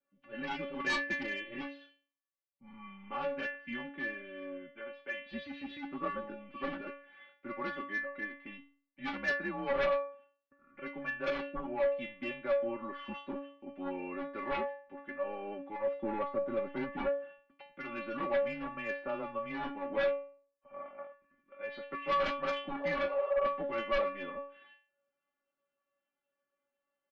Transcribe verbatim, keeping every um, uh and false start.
He leído sobre este que es más de acción que Dead Space. Sí, sí, sí, sí, totalmente, totalmente. Pero por eso, que, que, que yo no me atrevo a recomendar el juego a quien venga por los sustos o por el terror, porque no conozco bastante las referencias, pero desde luego a mí no me está dando miedo, por lo cual a, a esas personas más curtidas tampoco les va a dar miedo, ¿no?